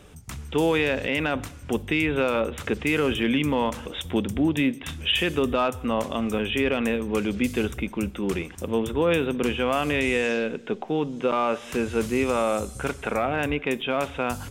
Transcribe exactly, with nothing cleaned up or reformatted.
To je ena poteza, s katero želimo spodbuditi še dodatno angažiranje v ljubiteljski kulturi. V vzgoju in izobraževanju je tako, da se zadeva kar traja nekaj časa.